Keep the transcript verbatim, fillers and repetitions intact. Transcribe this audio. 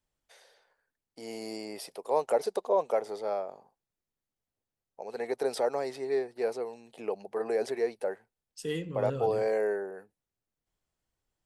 Y si toca bancarse, toca bancarse. O sea, vamos a tener que trenzarnos ahí si llega a ser un quilombo, pero lo ideal sería evitar Sí, me para parece válido. poder